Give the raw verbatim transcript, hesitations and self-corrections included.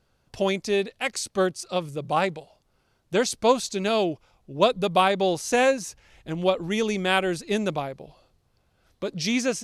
appointed experts of the Bible. They're supposed to know what the Bible says and what really matters in the Bible. But Jesus